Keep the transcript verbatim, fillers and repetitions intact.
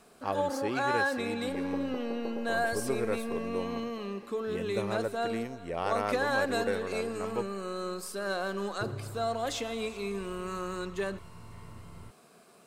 அவன் செய்கிற செய்தியும் அவன் சொல்லுகிற சொல்லும் எந்த காலத்திலையும் யாராலும் அறிவுடையவர்களால் நம்ப